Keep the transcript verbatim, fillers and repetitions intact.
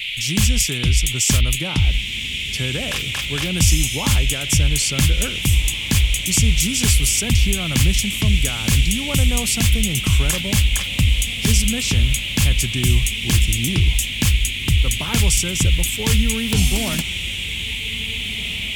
Jesus is the Son of God. Today, we're going to see why God sent his Son to earth. You see, Jesus was sent here on a mission from God, and do you want to know something incredible? His mission had to do with you. The Bible says that before you were even born,